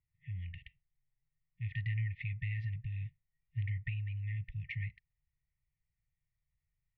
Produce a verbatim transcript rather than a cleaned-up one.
I wondered. After dinner and a few beers in a bar, under a beaming mail portrait.